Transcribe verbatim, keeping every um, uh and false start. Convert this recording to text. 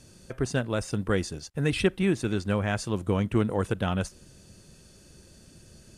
percent less than braces, and they ship to you so there's no hassle of going to an orthodontist.